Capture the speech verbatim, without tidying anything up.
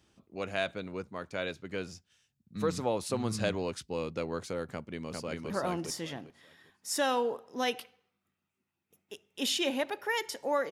what happened with Mark Titus, because first of all, someone's mm-hmm. head will explode that works at our company, most company likely. Her most own likely. decision. So, like, is she a hypocrite, or